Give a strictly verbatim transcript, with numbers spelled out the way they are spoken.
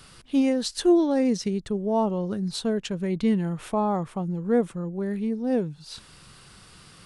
He is too lazy to waddle in search of a dinner far from the river where he lives.